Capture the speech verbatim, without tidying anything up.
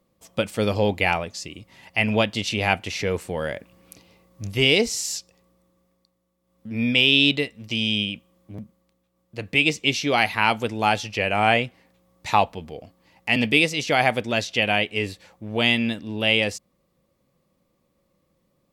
but for the whole galaxy. And what did she have to show for it? This made the the biggest issue I have with Last Jedi palpable. And the biggest issue I have with Last Jedi is when Leia